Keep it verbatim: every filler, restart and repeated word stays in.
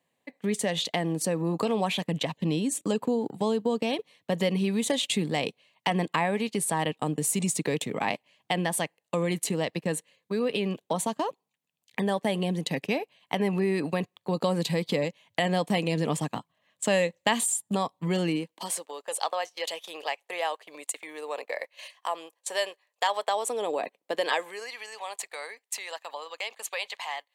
researched, and so we were going to watch like a Japanese local volleyball game, but then he researched too late. And then I already decided on the cities to go to, right? And that's like already too late because we were in Osaka and they were playing games in Tokyo. And then we went, we're going to Tokyo and they were playing games in Osaka. So that's not really possible because otherwise you're taking like three hour commutes if you really want to go. Um, so then that, that wasn't going to work. But then I really, really wanted to go to like a volleyball game because we're in Japan.